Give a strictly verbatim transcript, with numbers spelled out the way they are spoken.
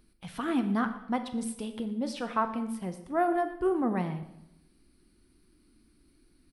If I am not much mistaken, Mister Hawkins has thrown a boomerang.